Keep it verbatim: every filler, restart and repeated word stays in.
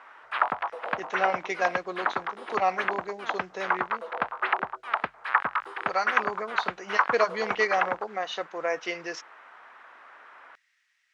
इतना उनके गाने को लोग सुनते हैं, पुराने लोग हैं वो सुनते हैं अभी भी, पुराने लोग हैं वो सुनते हैं, या फिर अभी उनके गानों को मैशअप हो रहा है, चेंजेस